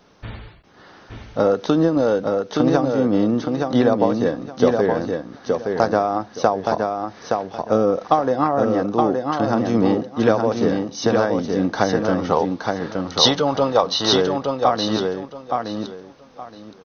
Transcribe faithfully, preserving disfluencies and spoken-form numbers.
呃，尊敬的呃城乡居民、城乡医疗保险缴费人、缴费人，大家下午好，大家下午好。呃，二零二二年度城乡居民医疗保险现在已经开始征收，开始征收，集中征缴期为二零一二零一。